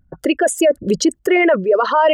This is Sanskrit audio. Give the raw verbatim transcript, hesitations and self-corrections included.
पत्रिकस्य विचित्रेण व्यवहारे